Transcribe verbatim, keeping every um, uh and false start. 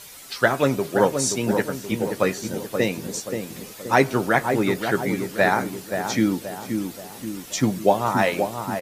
traveling the world, traveling seeing the different people, places, and things, things, I directly attribute that to, to, to why